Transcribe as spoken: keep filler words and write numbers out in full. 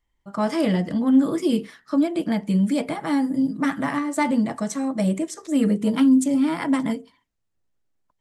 Có thể là ngôn ngữ thì không nhất định là tiếng Việt á. À, bạn đã gia đình đã có cho bé tiếp xúc gì với tiếng Anh chưa hả bạn ấy?